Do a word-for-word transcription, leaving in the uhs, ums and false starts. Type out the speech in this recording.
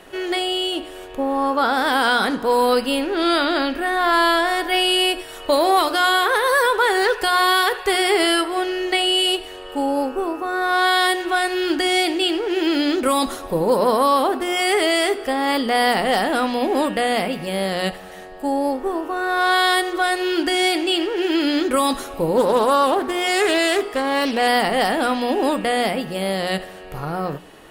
போவான் போகின்றாரை போகாமல் காத்து உன்னை கூவான் வந்து நின்றோம் கோது கலமுடைய கூவான் வந்து நின்றோம் கோது கலமுடைய பாவ